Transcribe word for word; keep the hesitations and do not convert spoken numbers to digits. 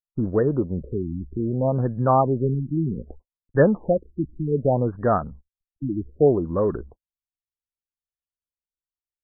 He waited until the three men had nodded in agreement, then set the charge on his gun. It was fully loaded.